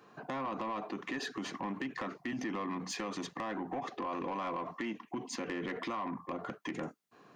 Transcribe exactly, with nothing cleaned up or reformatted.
Päevad avatud keskus on pikalt pildil olnud seoses praegu kohtu all oleva Priit Kutsari reklaamplakatiga.